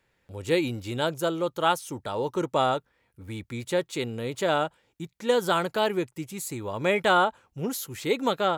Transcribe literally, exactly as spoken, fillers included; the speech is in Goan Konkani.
म्हज्या इंजिनाक जाल्लो त्रास सुटावो करपाक व्ही. पी. च्या चेन्नयच्या इतल्या जाणकार व्यक्तीची सेवा मेळटा म्हूण सुशेग म्हाका.